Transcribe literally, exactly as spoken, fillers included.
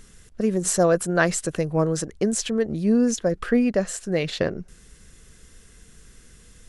But even so, it's nice to think one was an instrument used by predestination.